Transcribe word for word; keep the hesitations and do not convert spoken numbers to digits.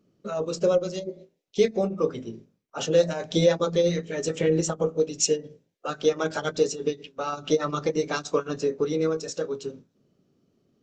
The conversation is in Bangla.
আহ, বুঝতে পারবো যে কে কোন প্রকৃতির। আসলে আহ, কে আমাকে যে ফ্রেন্ডলি সাপোর্ট করে দিচ্ছে, বা কে আমার খারাপ চাইছে, বে- বা কে আমাকে দিয়ে কাজ করানোর যে করিয়ে নেওয়ার চেষ্টা করছে।